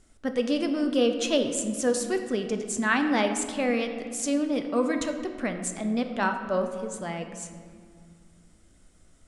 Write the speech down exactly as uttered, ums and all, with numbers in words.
But the Gigaboo gave chase, and so swiftly did its nine legs carry it that soon it overtook the prince and nipped off both his legs.